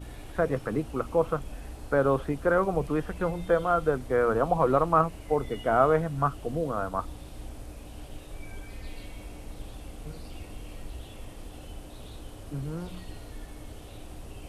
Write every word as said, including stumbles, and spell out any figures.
series, películas, cosas, pero sí creo, como tú dices, que es un tema del que deberíamos hablar más porque cada vez es más común además. Ujú.